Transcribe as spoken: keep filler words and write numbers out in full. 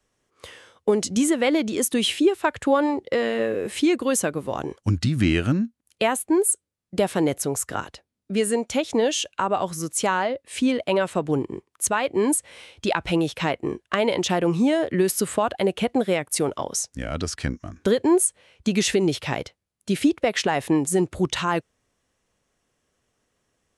Und diese Welle, die ist durch vier Faktoren äh, viel größer geworden. Und die wären? Erstens der Vernetzungsgrad. Wir sind technisch, aber auch sozial viel enger verbunden. Zweitens die Abhängigkeiten. Eine Entscheidung hier löst sofort eine Kettenreaktion aus. Ja, das kennt man. Drittens die Geschwindigkeit. Die Feedbackschleifen sind brutal.